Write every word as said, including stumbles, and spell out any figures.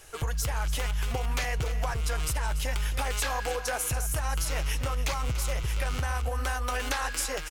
얼굴은 착해 몸매도 완전 착해 파헤쳐보자 샅샅이 넌 광채가 나고 난 널 낳지